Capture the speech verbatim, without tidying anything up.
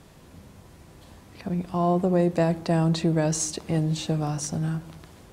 Coming all the way back down to rest in Shavasana.